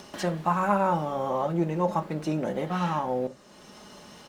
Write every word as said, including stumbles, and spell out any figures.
จะบ้าเหรออยู่ในโลกความเป็นจริงหน่อยได้เปล่า